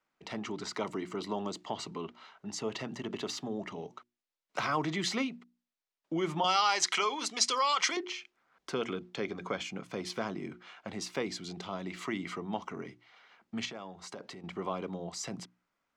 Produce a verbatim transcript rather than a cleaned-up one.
potential discovery for as long as possible, and so attempted a bit of small talk. "How did you sleep?" "With my eyes closed, Mister Artridge." Turtle had taken the question at face value, and his face was entirely free from mockery. Michelle stepped in to provide a more sensible